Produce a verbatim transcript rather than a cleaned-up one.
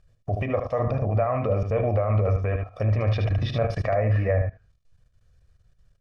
وفي اللي اختار ده، وده عنده اسباب وده عنده اسباب، فانت ما تشتتيش نفسك عادي يعني.